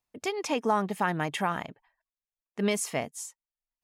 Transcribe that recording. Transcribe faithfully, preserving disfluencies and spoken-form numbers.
It didn't take long to find my tribe. The Misfits.